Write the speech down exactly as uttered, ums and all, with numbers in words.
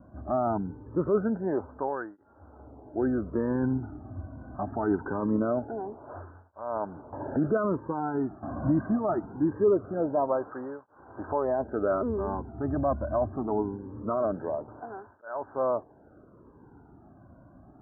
Um, just listen to your story, where you've been, how far you've come, you know? Mm-hmm. Um, deep down inside, do you feel like, do you feel that Tina's not right for you? Before you answer that, mm-hmm. uh, think about the Elsa that was not on drugs. Uh-huh. The Elsa